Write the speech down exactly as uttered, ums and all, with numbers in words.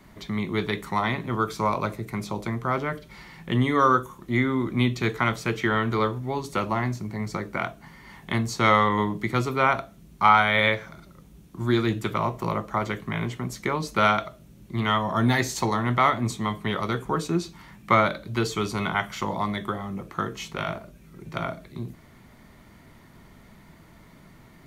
to meet with a client. It works a lot like a consulting project, and you are you need to kind of set your own deliverables, deadlines, and things like that. And so because of that, I really developed a lot of project management skills that, you know, are nice to learn about in some of my other courses, but this was an actual on the ground approach that that